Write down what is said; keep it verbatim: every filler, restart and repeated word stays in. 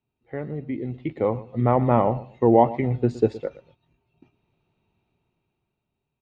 apparently beaten Tico, a Mau Mau, for walking with his sister.